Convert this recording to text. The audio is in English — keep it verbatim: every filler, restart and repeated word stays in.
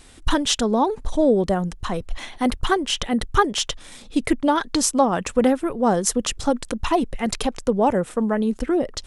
punched a long pole down the pipe, and punched and punched. He could not dislodge whatever it was which plugged the pipe and kept the water from running through it.